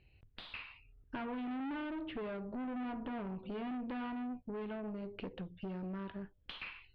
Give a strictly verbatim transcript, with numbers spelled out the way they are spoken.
Awino man ocweyo agulu madongo pien dano wilo me keto pii amata.